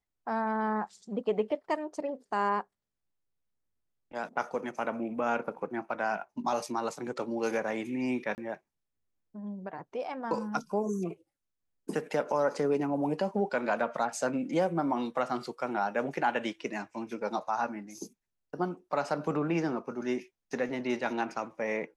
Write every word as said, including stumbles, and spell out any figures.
uh, dikit-dikit kan cerita. Ya takutnya pada bubar, takutnya pada malas-malasan ketemu gara-gara ini kan ya. Hmm, berarti emang oh, aku setiap orang ceweknya ngomong itu aku bukan nggak ada perasaan, ya memang perasaan suka nggak ada, mungkin ada dikit ya, aku juga nggak paham ini. Cuman perasaan peduli itu nggak peduli, setidaknya dia jangan sampai